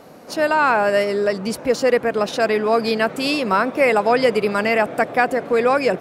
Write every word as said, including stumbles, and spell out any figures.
Ce l'ha il, il dispiacere per lasciare i luoghi nativi, ma anche la voglia di rimanere attaccati a quei luoghi al